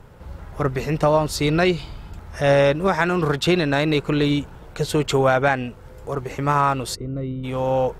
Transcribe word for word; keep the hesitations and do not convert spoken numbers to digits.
warbixinta waan siinay een waxaan u rajaynaynaa inay kulli ka soo jawaabaan warbiximahaanu siinay iyo